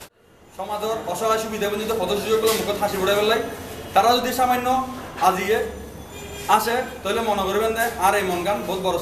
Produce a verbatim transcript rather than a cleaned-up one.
সমাজের অসহায় সুবিধাবঞ্চিত পদসূচকগুলো মুখ হাসি উড়ে ফেললাই তারা যদি সামান্য আজিয়ে আসে তাহলে মনে করবেন যে আর এই মন গান বহুত বড়